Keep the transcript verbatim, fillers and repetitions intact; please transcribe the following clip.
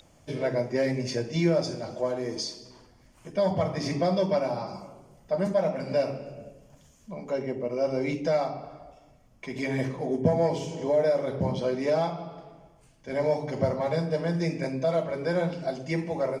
Una cantidad de iniciativas en las cuales estamos participando para también para aprender. Nunca hay que perder de vista que quienes ocupamos lugares de responsabilidad tenemos que permanentemente intentar aprender al, al tiempo que